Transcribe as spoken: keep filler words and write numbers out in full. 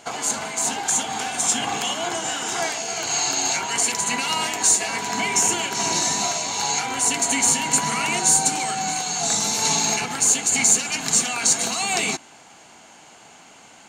Sebastian Bowler. Number sixty-nine, Shaq Mason. Number sixty-six, Brian Stewart. Number sixty-seven, Josh Klein.